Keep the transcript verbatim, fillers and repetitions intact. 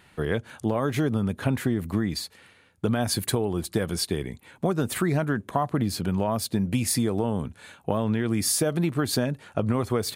area, larger than the country of Greece. The massive toll is devastating. More than three hundred properties have been lost in B C alone, while nearly seventy percent of Northwest